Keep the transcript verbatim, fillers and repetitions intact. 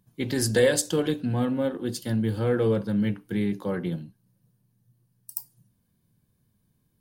It is a diastolic murmur which can be heard over the mid-pericardium.